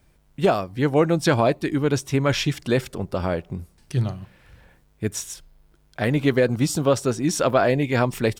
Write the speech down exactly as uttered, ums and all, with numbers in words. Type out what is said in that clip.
Ja, wir wollen uns ja heute über das Thema Shift Left unterhalten. Genau. Jetzt, einige werden wissen, was das ist, aber einige haben vielleicht